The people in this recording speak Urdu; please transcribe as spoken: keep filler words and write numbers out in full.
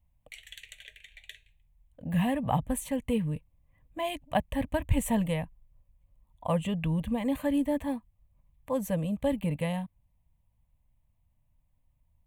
گھر واپس چلتے ہوئے میں ایک پتھر پر پھسل گیا اور جو دودھ میں نے خریدا تھا وہ زمین پر گر گیا۔